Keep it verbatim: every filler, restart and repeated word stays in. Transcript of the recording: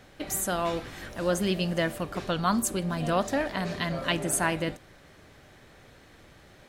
So I was living there for a couple months with my daughter, and, and I decided